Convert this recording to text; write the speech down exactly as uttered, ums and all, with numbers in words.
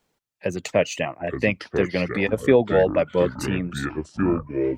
as a touchdown. I as think there's going to be a field goal by both teams.